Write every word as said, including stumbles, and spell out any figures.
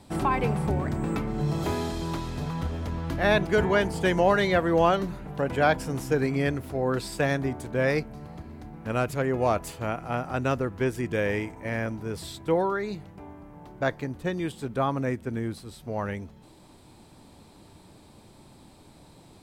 fighting for it. And good Wednesday morning, everyone. Fred Jackson sitting in for Sandy today. And I tell you what, uh, another busy day. And the story that continues to dominate the news this morning